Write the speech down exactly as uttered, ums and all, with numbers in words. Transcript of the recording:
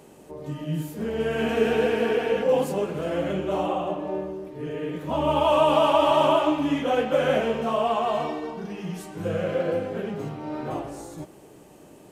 Di febo sorella, che candida e bella, risplende